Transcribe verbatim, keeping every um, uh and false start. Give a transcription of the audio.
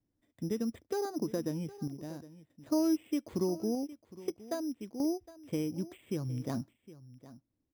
근데 좀 특별한 고사장이 있습니다. 서울시 구로구 십삼 지구 제육 시 염장.